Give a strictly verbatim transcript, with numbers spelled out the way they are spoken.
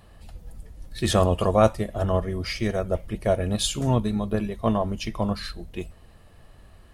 Si sono trovati a non riuscire ad applicare nessuno dei modelli economici conosciuti.